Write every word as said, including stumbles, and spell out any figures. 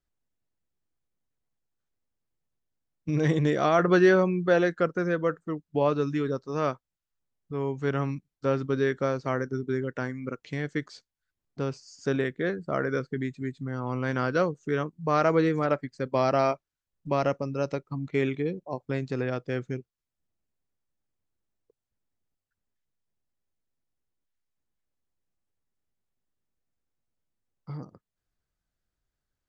नहीं नहीं, आठ बजे हम पहले करते थे, बट फिर बहुत जल्दी हो जाता था। तो फिर हम दस बजे का, साढ़े दस बजे का टाइम रखे हैं फिक्स। दस से लेके साढ़े दस के बीच बीच में ऑनलाइन आ जाओ, फिर हम बारह बजे हमारा फिक्स है। बारह बारह पंद्रह तक हम खेल के ऑफलाइन चले जाते हैं फिर। हाँ